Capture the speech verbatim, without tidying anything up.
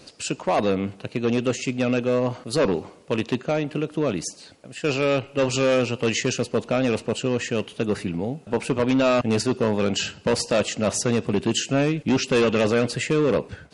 przykładem takiego niedoścignionego wzoru polityka, intelektualisty. Myślę, że dobrze, że to dzisiejsze spotkanie rozpoczęło się od tego filmu, bo przypomina niezwykłą wręcz postać na scenie politycznej już tej odradzającej się Europy.